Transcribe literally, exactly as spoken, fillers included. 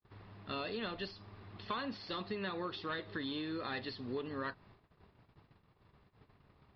uh, you know, just find something that works right for you. I just wouldn't recommend